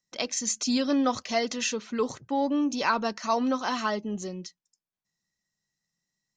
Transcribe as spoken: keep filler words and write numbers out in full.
Es existieren noch keltische Fluchtburgen, die aber kaum noch erhalten sind.